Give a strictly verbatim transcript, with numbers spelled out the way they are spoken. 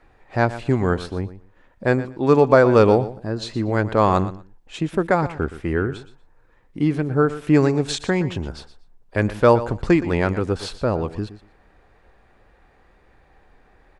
half humorously, and little by little, as he went on, she forgot her fears, even her feeling of strangeness, and fell completely under the spell of his